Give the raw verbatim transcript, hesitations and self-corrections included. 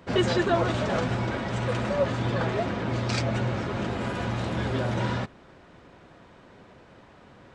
It's just almost done.